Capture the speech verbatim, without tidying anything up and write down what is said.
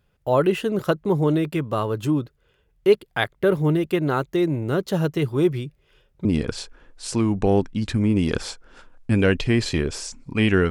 audition ख़त्म होने के बावजूद, एक एक्टर होने के नाते न चाहते हुए भी, Aeneas slew both Idomeneus and Artaceus, leader